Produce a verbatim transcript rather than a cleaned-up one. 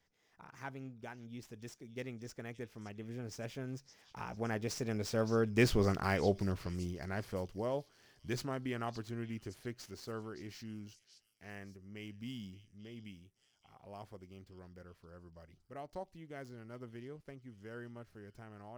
Uh, having gotten used to dis- getting disconnected from my division of sessions, uh, when I just sit in the server, this was an eye-opener for me, and I felt, well, this might be an opportunity to fix the server issues and maybe, maybe uh, allow for the game to run better for everybody. But I'll talk to you guys in another video. Thank you very much for your time and audience.